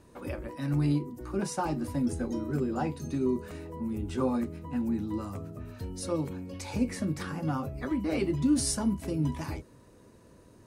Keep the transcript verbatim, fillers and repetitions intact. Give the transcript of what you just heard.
We have it, and we put aside the things that we really like to do, and we enjoy, and we love. So take some time out every day to do something that